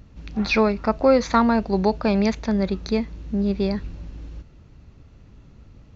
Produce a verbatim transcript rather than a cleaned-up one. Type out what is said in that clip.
джой какое самое глубокое место на реке неве